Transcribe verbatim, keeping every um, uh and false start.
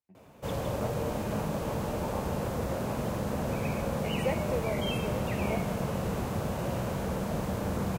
Exactement.